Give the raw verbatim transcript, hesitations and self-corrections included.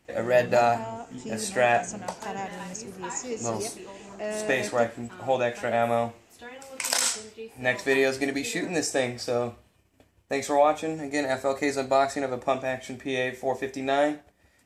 A red dot, a strap, little space where I can hold extra ammo. Next video is going to be shooting this thing, so thanks for watching. Again, F L K's unboxing of a pump action P A four fifty-nine.